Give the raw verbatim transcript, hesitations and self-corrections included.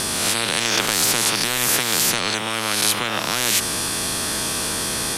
thing that settled in my mind is when I had